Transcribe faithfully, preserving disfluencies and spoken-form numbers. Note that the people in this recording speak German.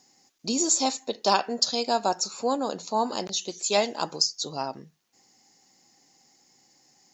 Dieses Heft mit Datenträger war zuvor nur in Form eines speziellen Abos zu haben.